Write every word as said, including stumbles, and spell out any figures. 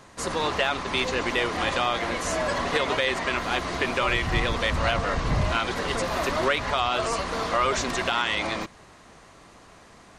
Down at the beach every day with my dog, and it's Heal the Bay has been I've been donating to Heal the Bay forever. Um, it's, it's, it's a great cause. Our oceans are dying, and